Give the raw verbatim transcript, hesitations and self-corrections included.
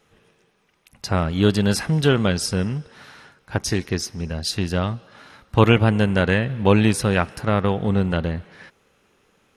자, 이어지는 삼 절 말씀 같이 읽겠습니다. 시작. 벌을 받는 날에 멀리서 약탈하러 오는 날에